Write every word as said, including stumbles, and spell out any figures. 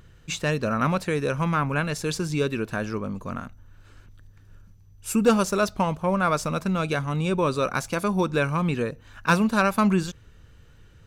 بیشتری دارن، اما تریدرها معمولاً استرس زیادی رو تجربه میکنن. سود حاصل از پامپ ها و نوسانات ناگهانی بازار از کف هودلرها میره، از اون طرف هم ریزش